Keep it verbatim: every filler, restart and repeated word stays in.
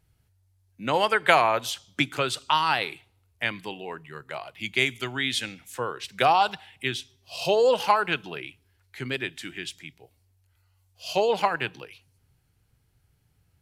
No other gods, because I am the Lord your God. He gave the reason first. God is wholeheartedly committed to his people. Wholeheartedly.